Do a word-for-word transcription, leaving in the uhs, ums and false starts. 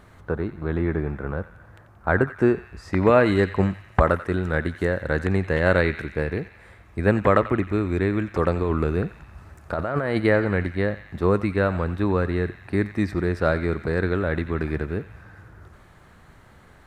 போஸ்டரை வெளியிடுகின்றனர். அடுத்து சிவா இயக்கும் படத்தில் நடிக்க ரஜினி தயாராகிட்டிருக்காரு. இதன் படப்பிடிப்பு விரைவில் தொடங்க உள்ளது. கதாநாயகியாக நடிக்க ஜோதிகா, மஞ்சு வாரியர், கீர்த்தி சுரேஷ் ஆகியோர் பெயர்கள் அடிபடுகிறது.